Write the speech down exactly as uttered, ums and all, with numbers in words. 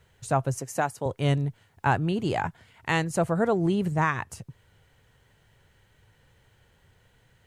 herself as successful in uh, media. And so for her to leave that